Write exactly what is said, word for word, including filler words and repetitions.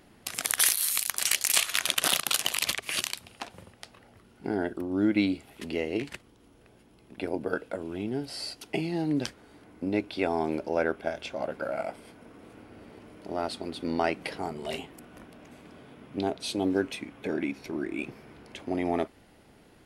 Alright, Rudy Gay, Gilbert Arenas, and Nick Young letter patch autograph. The last one's Mike Conley. And that's number two thirty-three. twenty-one.